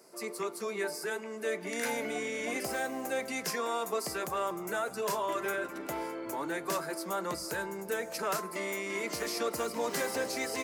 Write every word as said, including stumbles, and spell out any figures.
تی تو توی زندگی می زندگی جا واسه هم نداره، با نگاهت منو زنده کردی، چشات از معجزه چیزی